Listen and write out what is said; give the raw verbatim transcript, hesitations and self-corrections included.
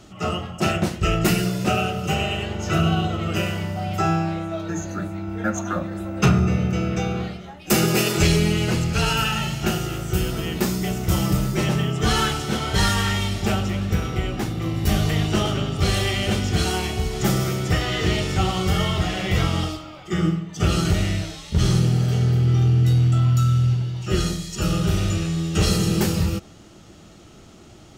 History and struggle.